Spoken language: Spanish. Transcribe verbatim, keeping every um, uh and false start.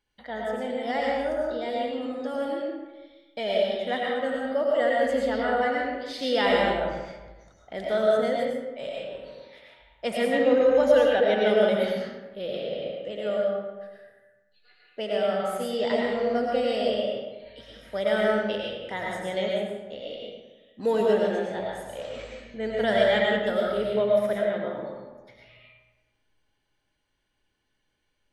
canciones de idols y hay un montón, eh, yo las conozco, pero antes se llamaban G-Idols. Entonces, eh, es el mismo grupo, solo que cambió el nombre. Eh, pero, pero sí, hay un montón que fueron eh, canciones eh, muy conocidas eh, dentro del ámbito K-pop, fueron como